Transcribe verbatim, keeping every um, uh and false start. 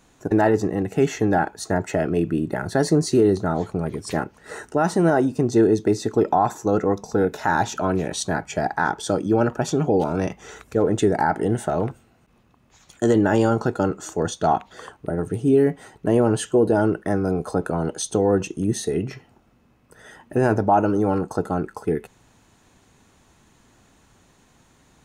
then that is an indication that Snapchat may be down. So as you can see, it is not looking like it's down. The last thing that you can do is basically offload or clear cache on your Snapchat app. So you want to press and hold on it, go into the app info, and then now you want to click on force stop right over here. Now you want to scroll down and then click on storage usage. And then at the bottom, you want to click on clear cache.